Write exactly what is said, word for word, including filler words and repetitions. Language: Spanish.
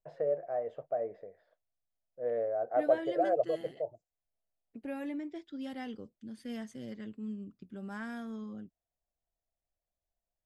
hacer a esos países? Eh, a, a cualquiera de los dos que Probablemente, escojas. probablemente estudiar algo, no sé, hacer algún diplomado,